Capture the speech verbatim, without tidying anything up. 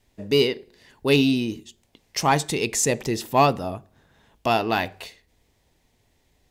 bit where he tries to accept his father, but like